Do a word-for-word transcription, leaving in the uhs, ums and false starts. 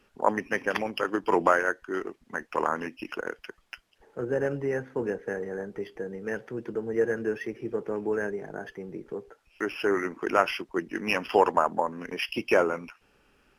amit nekem mondták, hogy próbálják megtalálni, hogy kik lehetnek. Az er em dé es fog-e feljelentést tenni? Mert úgy tudom, hogy a rendőrség hivatalból eljárást indított. Összeülünk, hogy lássuk, hogy milyen formában és kik ellen